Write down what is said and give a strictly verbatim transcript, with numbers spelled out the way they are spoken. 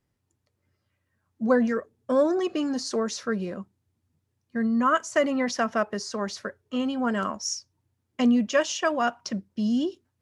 where you're only being the source for you. You're not setting yourself up as source for anyone else. And you just show up to be